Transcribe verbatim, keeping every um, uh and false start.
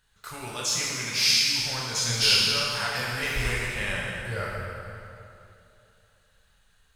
Cool. Let's see if we can shoehorn this into in any way we can. Yeah.